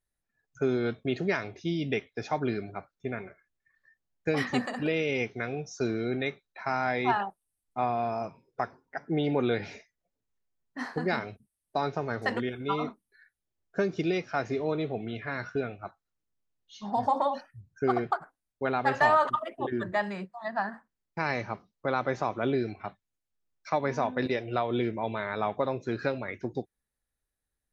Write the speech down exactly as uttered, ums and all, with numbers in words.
คือมีทุกอย่างที่เด็กจะชอบลืมครับที่นั่นอ่ะเครื่องคิดเลขหนังสือเน็กไทค่ะเอ่อปากกามีหมดเลยทุกอย่างตอนสมัยผมสนุกเรียนนี่เนาะเครื่องคิดเลขคาซิโอนี่ผมมีห้าเครื่องครับโอ้โหคือเวลาไปสอบจำได้ว่าก็ไม่ถูกลืมเหมือนกันนี่ใช่ไหมคะใช่ครับเวลาไปสอบแล้วลืมครับเข้าไปอืสอบไปเรียนมเราลืมเอามาเราก็ต้องซื้อเครื่องใหม่ทุก